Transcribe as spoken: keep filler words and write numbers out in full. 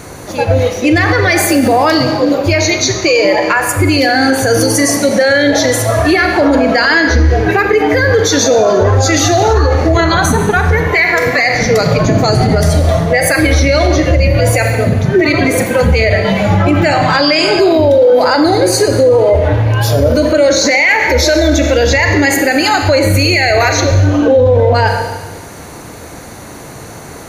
E nada mais simbólico do que a gente ter as crianças, os estudantes e a comunidade fabricando tijolo, tijolo com a nossa própria terra fértil aqui de Foz do Iguaçu, nessa região de tríplice, tríplice fronteira. Então, além do anúncio do, do projeto, chamam de projeto, mas para mim é uma poesia, eu acho o... A,